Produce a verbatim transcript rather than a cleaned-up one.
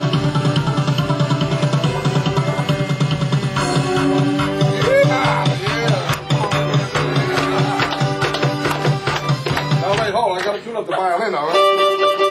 All right, hold on. I got to tune up the violin, all right?